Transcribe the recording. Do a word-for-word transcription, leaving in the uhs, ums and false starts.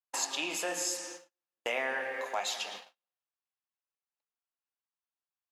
asked Jesus their question.